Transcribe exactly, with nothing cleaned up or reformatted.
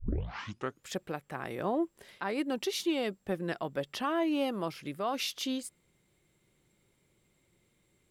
tak przeplatają, a jednocześnie pewne obyczaje, możliwości